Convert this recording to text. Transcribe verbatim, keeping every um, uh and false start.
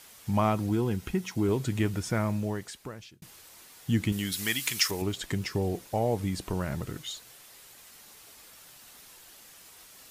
mod wheel and pitch wheel to give the sound more expression. You can use MIDI controllers to control all these parameters.